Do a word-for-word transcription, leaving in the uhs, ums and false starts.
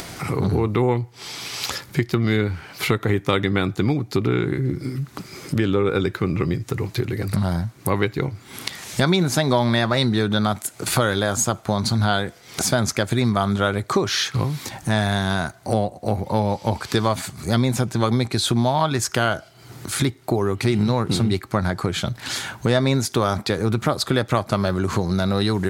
Mm. Och då fick de ju försöka hitta argument emot, och det ville eller kunde de inte då tydligen. Nej. Vad vet jag? Jag minns en gång när jag var inbjuden att föreläsa på en sån här svenska för invandrare-kurs. Ja. Eh, och, och, och, och det var, jag minns att det var mycket somaliska flickor och kvinnor mm. som gick på den här kursen. Och jag minns då att jag, och då skulle jag prata om evolutionen och gjorde,